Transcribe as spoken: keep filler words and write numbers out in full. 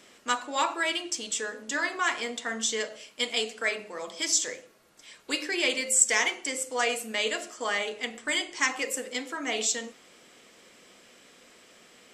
my cooperating teacher during my internship in eighth grade world history. We created static displays made of clay and printed packets of information